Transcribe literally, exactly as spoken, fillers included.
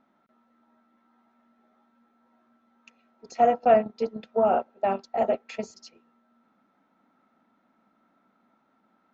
The telephone didn't work without electricity.